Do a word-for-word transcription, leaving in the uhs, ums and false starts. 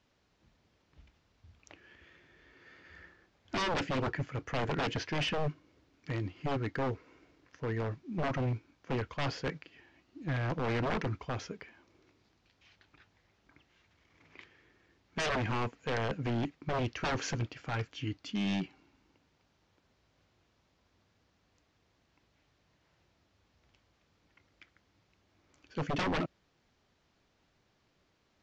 And if you're looking for a private registration, then here we go for your modern, for your classic uh, or your modern classic. Then we have uh, the Mini twelve seventy-five G T. So if you don't want